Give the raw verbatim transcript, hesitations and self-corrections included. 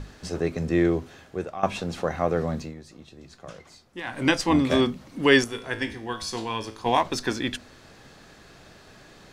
so they can do with options for how they're going to use each of these cards. Yeah, and that's one okay. of the ways that I think it works so well as a co-op is because each